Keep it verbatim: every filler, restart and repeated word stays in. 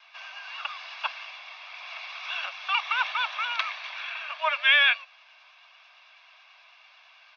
What a man!